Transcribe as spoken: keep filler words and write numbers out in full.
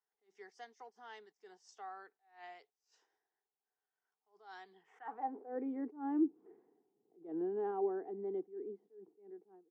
if you're Central Time, it's going to start at, hold on, seven thirty your time. Again, in an hour. And then if you're Eastern Standard Time,